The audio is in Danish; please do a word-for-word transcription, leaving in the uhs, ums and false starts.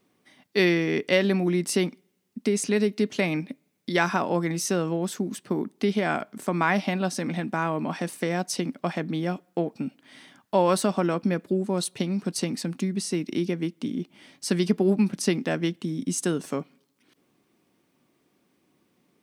øh, alle mulige ting. Det er slet ikke det plan, jeg har organiseret vores hus på. Det her for mig handler simpelthen bare om at have færre ting og have mere orden. Og også at holde op med at bruge vores penge på ting, som dybest set ikke er vigtige. Så vi kan bruge dem på ting, der er vigtige i stedet for.